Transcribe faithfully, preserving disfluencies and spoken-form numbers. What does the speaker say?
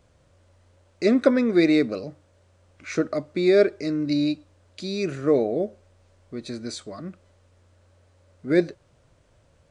Incoming variable should appear in the key row, which is this one, with